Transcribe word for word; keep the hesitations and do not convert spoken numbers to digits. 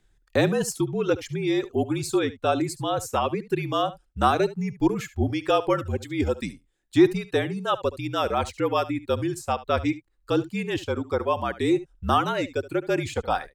M S સુબ્બુલક્ષ્મીએ ઓગણીસો એકતાલીસમાં સાવિત્રીમાં નારદની પુરુષ ભૂમિકા પણ ભજવી હતી, જેથી તેણીના પતિના રાષ્ટ્રવાદી તમિલ સાપ્તાહિક કલ્કીને શરૂ કરવા માટે નાણાં એકત્ર કરી શકાય.